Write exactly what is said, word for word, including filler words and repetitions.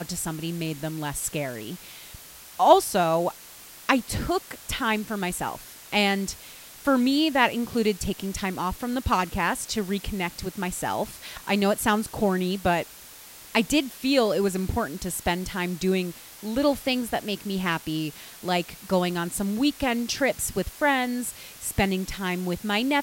to somebody made them less scary. Also, I took time for myself. And for me, that included taking time off from the podcast to reconnect with myself. I know it sounds corny, but I did feel it was important to spend time doing little things that make me happy, like going on some weekend trips with friends, spending time with my nephew.